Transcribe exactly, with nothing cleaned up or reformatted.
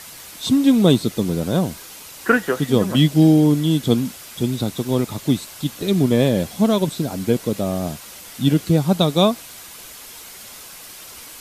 심증만 있었던 거잖아요. 그렇죠. 그죠. 미군이 전, 전진 작전권을 갖고 있기 때문에 허락 없이는 안 될 거다. 이렇게 하다가